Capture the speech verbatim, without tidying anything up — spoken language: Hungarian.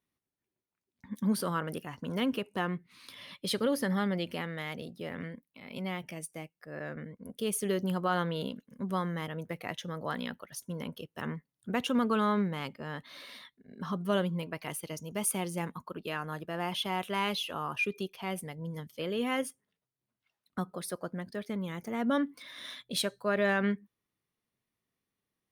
huszonharmadikát mindenképpen, és akkor huszonharmadikán már így öm, én elkezdek öm, készülődni, ha valami van már, amit be kell csomagolni, akkor azt mindenképpen becsomagolom, meg ö, ha valamit még be kell szerezni, beszerzem, akkor ugye a nagy bevásárlás a sütikhez, meg mindenféléhez, akkor szokott megtörténni általában, és akkor öm,